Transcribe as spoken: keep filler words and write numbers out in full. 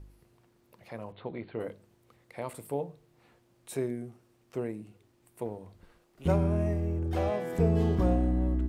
Okay, and I'll talk you through it. Okay, after four, two, three, four. Light of the world,